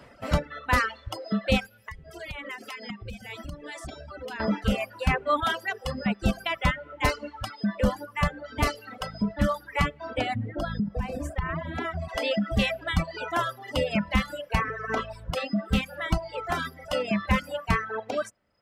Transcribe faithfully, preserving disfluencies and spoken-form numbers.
บางเป็นผู้ใดละกันเป็นอายุมาสูงกว่าเกียรติแย่บ่หอมรับคุณว่าจิตกระดังดังโด่งดังดังโด่งดังเดินล่วงไปสาเด็กเห็นมันที่ท้องเก็บกันที่กาเด็กเห็นมันที่ท้องเก็บกันที่กา